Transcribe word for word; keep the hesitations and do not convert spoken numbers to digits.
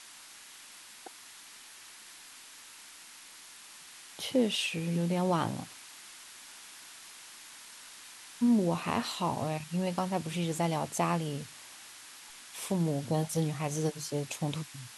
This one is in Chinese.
确实有点晚了。嗯，我还好哎，因为刚才不是一直在聊家里父母跟子女孩子的一些冲突。